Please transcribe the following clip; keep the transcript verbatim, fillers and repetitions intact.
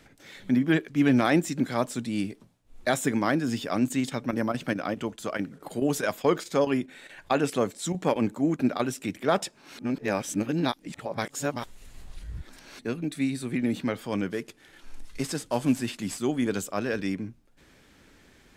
Wenn die Bibel, Bibel hineinzieht und gerade so die erste Gemeinde sich ansieht, hat man ja manchmal den Eindruck, so eine große Erfolgsstory, alles läuft super und gut und alles geht glatt. Und irgendwie, so viel nehme ich mal vorne weg, ist es offensichtlich so, wie wir das alle erleben,